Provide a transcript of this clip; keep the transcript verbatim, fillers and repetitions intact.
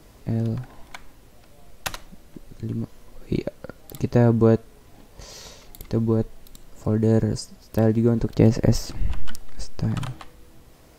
L lima. Iya, kita buat kita buat folder style juga untuk C S S style.